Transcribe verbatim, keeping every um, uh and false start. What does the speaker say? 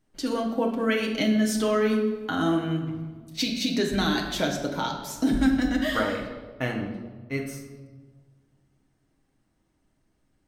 to incorporate in the story. Um, she she does not trust the cops. Right. And it's